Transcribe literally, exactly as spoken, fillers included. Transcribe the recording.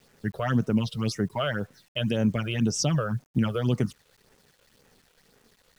requirement that most of us require. And then by the end of summer, you know, they're looking